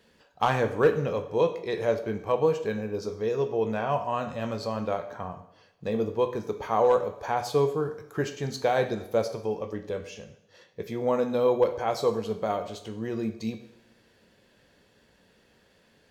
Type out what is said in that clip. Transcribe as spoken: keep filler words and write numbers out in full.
I have written a book. It has been published and it is available now on Amazon dot com. The name of the book is The Power of Passover, A Christian's Guide to the Festival of Redemption. If you want to know what Passover is about, just a really deep